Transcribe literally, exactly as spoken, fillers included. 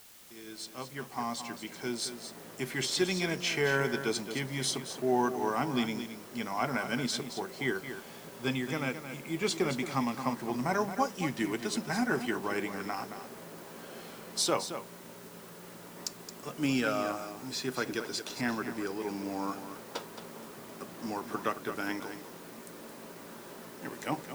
is of your posture, because if you're sitting in a chair that doesn't give you support, or I'm leaning, you know, I don't have any support here, then you're gonna, you're just gonna become uncomfortable no matter what you do. It doesn't matter if you're writing or not. So, let me, uh, let me see if I can get this camera to be a little more, a more productive angle. There we go.